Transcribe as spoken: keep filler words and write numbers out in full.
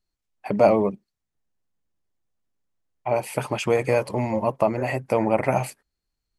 بحبها قوي برضه. على فراخ مشوية كده، تقوم مقطع منها حتة ومغرقها في